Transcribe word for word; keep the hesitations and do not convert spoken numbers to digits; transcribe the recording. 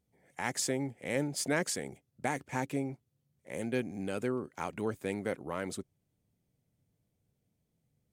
axing and snacksing, backpacking, and another outdoor thing that rhymes with